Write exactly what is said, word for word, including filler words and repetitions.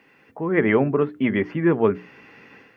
Coge de hombros y decide volver.